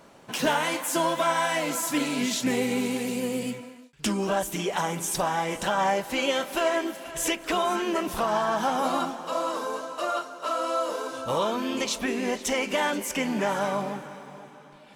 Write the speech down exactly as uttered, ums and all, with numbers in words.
Kleid so weiß wie Schnee. Du warst die eins, zwei, drei, vier, fünf Sekundenfrau. Und ich spürte ganz genau,